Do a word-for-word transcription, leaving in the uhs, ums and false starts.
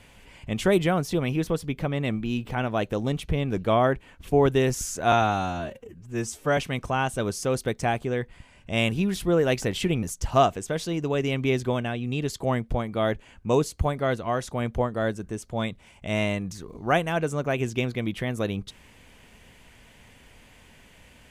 And Tre Jones, too, I mean, he was supposed to be come in and be kind of like the linchpin, the guard for this uh, this freshman class that was so spectacular. And he was really, like I said, shooting is tough, especially the way the N B A is going now. You need a scoring point guard. Most point guards are scoring point guards at this point. And right now it doesn't look like his game is going to be translating